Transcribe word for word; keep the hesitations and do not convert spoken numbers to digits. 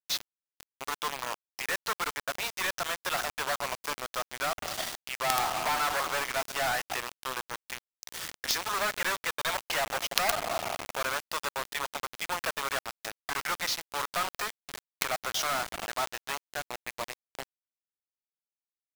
un retorno directo, pero que también directamente la gente va a conocer nuestra ciudad y va, van a volver gracias a este evento deportivo. En segundo lugar, creo que tenemos que apostar por eventos deportivos competitivos en categoría máster, pero creo que es importante que las personas de más de treinta,